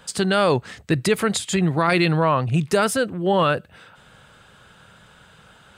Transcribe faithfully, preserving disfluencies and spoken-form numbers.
to know the difference between right and wrong. He doesn't want